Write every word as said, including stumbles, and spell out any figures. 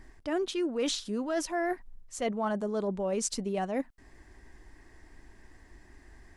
"Don't you wish you was her?" said one of the little boys to the other.